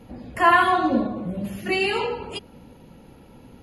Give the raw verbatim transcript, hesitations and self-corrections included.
calmo, frio e